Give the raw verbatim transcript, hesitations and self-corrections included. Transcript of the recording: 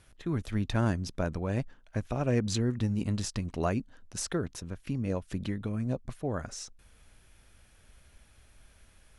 Two or three times, by the way, I thought I observed in the indistinct light the skirts of a female figure going up before us.